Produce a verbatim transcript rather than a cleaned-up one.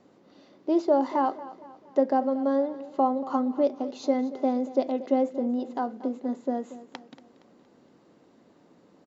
This will help the government form concrete action plans that address the needs of businesses.